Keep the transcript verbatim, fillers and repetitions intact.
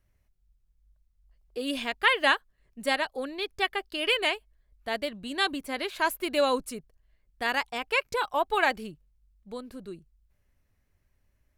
এই হ্যাকাররা যারা অন্যের টাকা কেড়ে নেয় তাদের বিনা বিচারে শাস্তি দেওয়া উচিত। তারা এক একটা অপরাধী। বন্ধু দুই